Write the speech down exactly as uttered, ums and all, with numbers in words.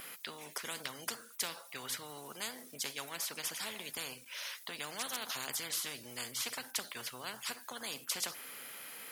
또 그런 연극적 요소는 이제 영화 속에서 살리되 또 영화가 가질 수 있는 시각적 요소와 사건의 입체적